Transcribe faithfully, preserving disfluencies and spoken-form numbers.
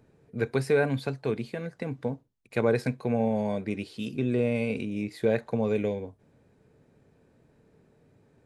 Después se dan un salto de origen en el tiempo, que aparecen como dirigibles y ciudades como de los...